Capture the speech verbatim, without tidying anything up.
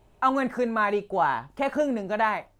เอาเงินคืนมาดีกว่าแค่ครึ่งหนึ่งก็ได้